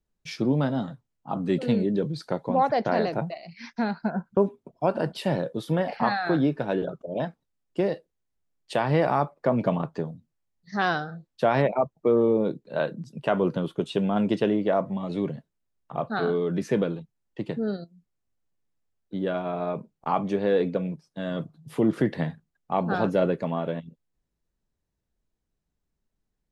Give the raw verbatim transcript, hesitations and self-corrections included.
शुरू में ना, आप हम्म, देखेंगे जब इसका बहुत कॉन्सेप्ट अच्छा आया था लगता है। तो बहुत अच्छा है। उसमें आपको हाँ। ये कहा जाता है कि चाहे आप कम कमाते हो, हाँ। चाहे आप अ, अ, क्या बोलते हैं उसको, च- मान के चलिए कि आप माजूर हैं, आप हाँ। डिसेबल हैं, ठीक है, हम्म। या आप जो है एकदम फुल फिट हैं, आप बहुत हाँ। ज्यादा कमा रहे हैं,